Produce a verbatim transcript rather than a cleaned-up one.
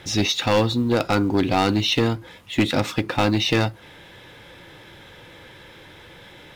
sich tausende angolanische, südafrikanische